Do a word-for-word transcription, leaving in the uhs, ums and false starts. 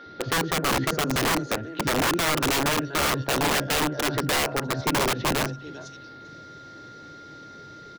presencia de la Santa, que la mano ordenanza estaría tan transitada por vecinos y vecinas,